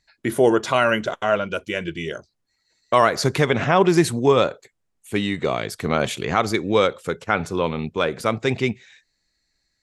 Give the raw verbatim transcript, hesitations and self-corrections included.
before retiring to Ireland at the end of the year. All right. So, Kevin, how does this work for you guys commercially? How does it work for Cantillon and Blake? Because I'm thinking